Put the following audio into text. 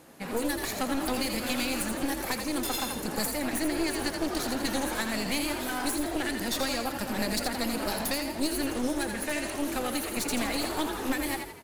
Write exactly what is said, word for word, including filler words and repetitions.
وإنها تحتضن أولادها كما يلزم، إنها تعدينا من ثقافة التسامح، لازم هي زادة تكون تخدم في ظروف عمل باهية، لازم يكون عندها شوية وقت معناها باش تعتني بالأطفال، ويلزم الأمومة بالفعل تكون كوظيفة اجتماعية معناها